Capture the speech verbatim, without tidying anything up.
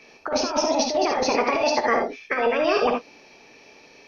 Cursa els seus estudis al Conservatori d'Estocolm, a Alemanya i a